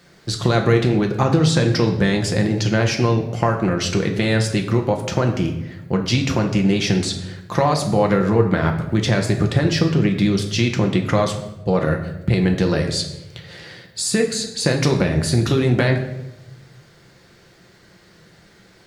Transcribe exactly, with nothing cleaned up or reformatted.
is collaborating with other central banks and international partners to advance the Group of twenty or G twenty nations cross-border roadmap, which has the potential to reduce G twenty cross-border payment delays. Six central banks, including Bank